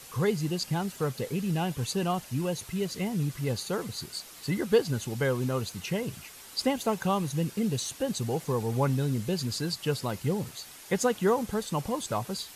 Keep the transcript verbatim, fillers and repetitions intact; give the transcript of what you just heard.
Crazy discounts for up to eighty-nine percent off U S P S and U P S services, so your business will barely notice the change. Stamps dot com has been indispensable for over one million businesses just like yours. It's like your own personal post office,